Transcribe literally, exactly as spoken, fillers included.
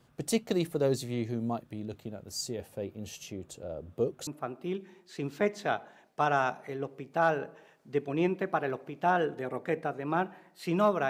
particularly for those of you who might be looking at the C F A Institute uh, books. Infantil sin fecha para el Hospital de Poniente, para el Hospital de Roquetas de Mar, sin obra.